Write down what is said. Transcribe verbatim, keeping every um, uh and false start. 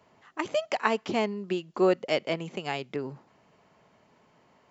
I think I can be good at anything I do.